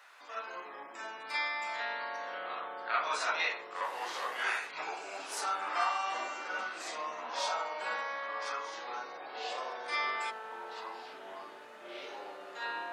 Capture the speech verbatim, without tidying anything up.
然后下面，然后下面。